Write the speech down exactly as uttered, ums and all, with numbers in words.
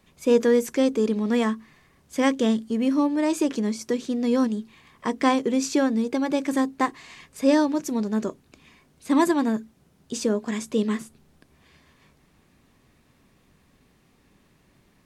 正当で作られているものや、佐賀県指本村遺跡の出土品のように赤い漆を塗り玉で飾った鞘を持つものなど、様々な衣装を凝らしています。